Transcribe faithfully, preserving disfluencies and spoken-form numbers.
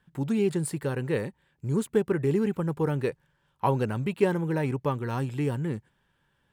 புது ஏஜென்சிகாரங்க news paper delivery பண்ணப் போறாங்க, அவங்க நம்பிக்கையானவங்களா இருப்பாங்களா இல்லையான்னு